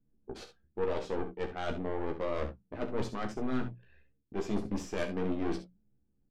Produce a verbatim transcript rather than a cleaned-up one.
but also it had more of a, it had more smacks than that. This seems to be set many years